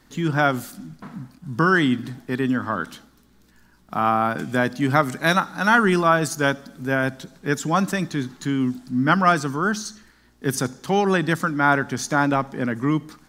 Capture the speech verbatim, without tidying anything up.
You have buried it in your heart. Uh, that you have, and, and I realize that, that it's one thing to, to memorize a verse. It's a totally different matter to stand up in a group